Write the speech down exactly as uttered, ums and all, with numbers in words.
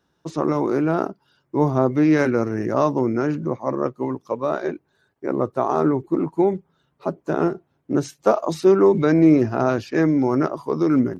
وصلوا إلى وهابية للرياض ونجد وحركوا القبائل، يلا تعالوا كلكم حتى نستأصل بني هاشم ونأخذ الملك.